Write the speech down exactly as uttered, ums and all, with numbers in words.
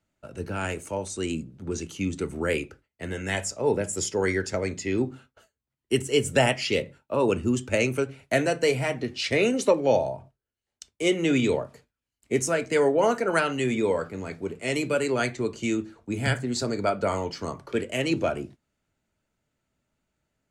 the guy falsely was accused of rape. And then that's, oh, that's the story you're telling too? It's it's that shit. Oh, and who's paying for it? And that they had to change the law in New York. It's like they were walking around New York and like, would anybody like to accuse? We have to do something about Donald Trump. Could anybody?